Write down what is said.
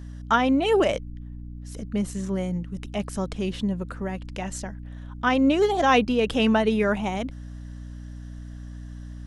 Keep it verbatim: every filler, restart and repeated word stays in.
"I knew it," said Missus Lynde with the exultation of a correct guesser. "I knew that idea came out of your head."